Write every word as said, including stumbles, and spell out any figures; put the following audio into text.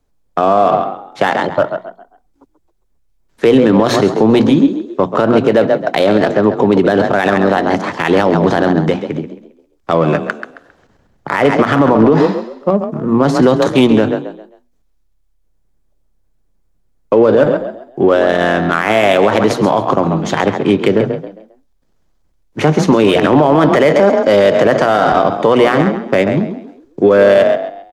اه مش عارف. فيلم مصري كوميدي فكرني كده بايام الافلام الكوميدي بقى اللي اتفرج عليها ونموت عليها نضحك عليها ونموت عليها من الضحك دي. هقول لك، عارف محمد ممدوح الممثل اللي هو التخين ده؟ هو ده، ومعاه واحد اسمه اكرم مش عارف ايه كده، مش عارف اسمه ايه يعني. هم عموما ثلاثة ثلاثة ابطال يعني، فاهمني؟ و